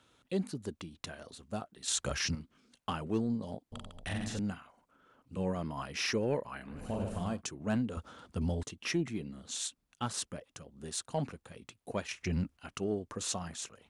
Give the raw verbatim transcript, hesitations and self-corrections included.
Into the details of that discussion I will not enter now, nor am I sure I am qualified to render the multitudinous aspect of this complicated question at all precisely.